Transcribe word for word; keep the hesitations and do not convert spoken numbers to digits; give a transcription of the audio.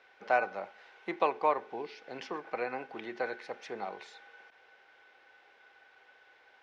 tarda i pel Corpus ens sorprenen collites excepcionals.